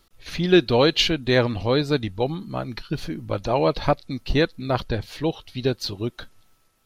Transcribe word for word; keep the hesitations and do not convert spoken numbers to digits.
Viele Deutsche, deren Häuser die Bombenangriffe überdauert hatten, kehrten nach der Flucht wieder zurück.